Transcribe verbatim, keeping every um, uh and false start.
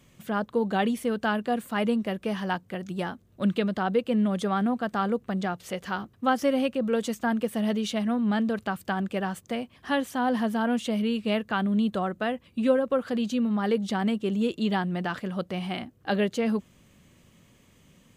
अफराद को गाड़ी से उतारकर फायरिंग करके हलाक कर दिया। उनके मुताबिक इन नौजवानों का ताल्लुक पंजाब से था। वाज़ेह रहे कि बलूचिस्तान के सरहदी शहरों मंद और ताफ्तान के रास्ते हर साल हजारों शहरी गैर कानूनी तौर पर यूरोप और खलीजी ममालिक जाने के लिए ईरान में दाखिल होते हैं। अगरचे